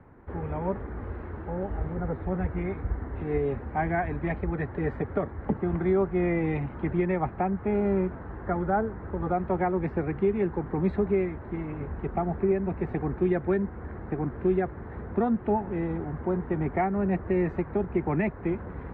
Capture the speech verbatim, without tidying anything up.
La O T o alguna persona que, que haga el viaje por este sector. Este es un río que, que tiene bastante caudal, por lo tanto acá lo que se requiere y el compromiso que, que, que estamos pidiendo es que se construya puente, se construya pronto eh, un puente mecano en este sector que conecte